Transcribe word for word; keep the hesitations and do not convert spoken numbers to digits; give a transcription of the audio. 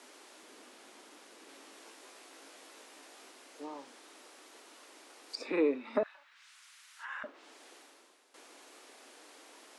Wow. Sí.